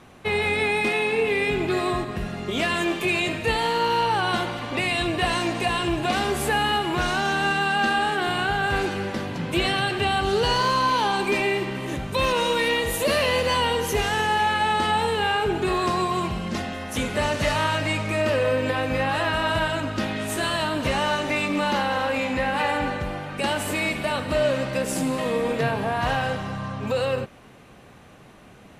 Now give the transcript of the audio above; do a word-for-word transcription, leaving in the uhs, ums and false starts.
Yang kita dendangkan bersama, tiada lagi puisi dan syahdu. Cinta jadi kenangan, sayang jadi mainan, kasih tak berkesudahan ber